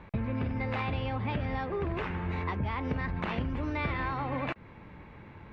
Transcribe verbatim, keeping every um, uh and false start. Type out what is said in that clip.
In the light of your halo, I got my angel now.